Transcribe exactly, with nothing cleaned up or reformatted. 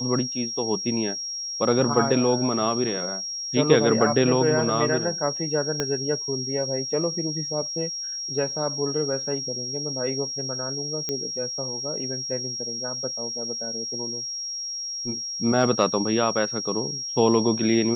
बड़ी चीज तो होती नहीं है। पर अगर हाँ बर्थडे लोग यार। मना भी रहे हैं, ठीक चलो है, अगर भाई, बर्थडे आपने तो लोग यार मना मेरा भी ना रहे काफी ज्यादा नजरिया खोल दिया भाई। चलो फिर उस हिसाब से जैसा आप बोल रहे हो वैसा ही करेंगे। मैं भाई को अपने मना लूंगा, फिर जैसा होगा इवेंट प्लानिंग करेंगे। आप बताओ क्या बता रहे थे, बोलो। हैं, मैं बताता हूँ भैया, आप ऐसा करो, सौ लोगों के लिए